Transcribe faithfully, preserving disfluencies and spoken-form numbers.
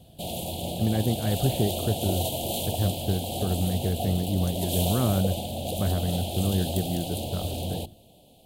I mean, I think I appreciate Chris's attempt to sort of make it a thing that you might use in Run by having this familiar give you this stuff that